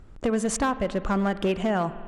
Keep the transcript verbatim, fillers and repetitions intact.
There was a stoppage upon Ludgate Hill.